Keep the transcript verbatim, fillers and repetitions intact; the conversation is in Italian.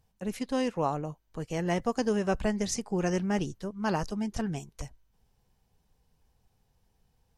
rifiutò il ruolo, poiché all'epoca doveva prendersi cura del marito malato mentalmente.